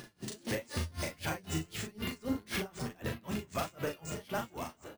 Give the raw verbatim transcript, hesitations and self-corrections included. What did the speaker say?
Bett entscheidet sich für den gesunden Schlaf mit einer neuen Wasserbett aus der Schlafoase.